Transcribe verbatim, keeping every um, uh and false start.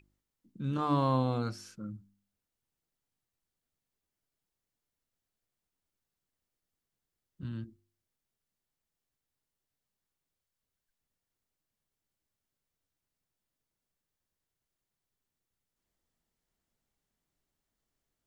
Nossa. Hum.